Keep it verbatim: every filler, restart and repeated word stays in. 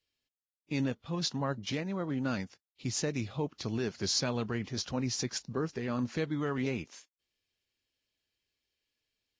In a post marked January ninth, he said he hoped to live to celebrate his twenty-sixth birthday on February eighth.